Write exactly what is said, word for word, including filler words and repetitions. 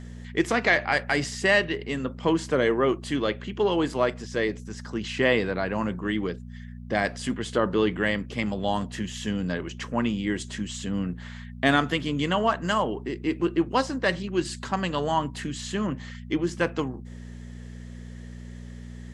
It's like I, I, I said in the post that I wrote too, like people always like to say it's this cliche that I don't agree with, that superstar Billy Graham came along too soon, that it was twenty years too soon. And I'm thinking, you know what? No, it, it, it wasn't that he was coming along too soon. It was that the